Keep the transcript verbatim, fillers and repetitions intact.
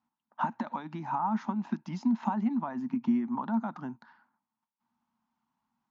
hat der EuGH schon für diesen Fall Hinweise gegeben, oder Katrin?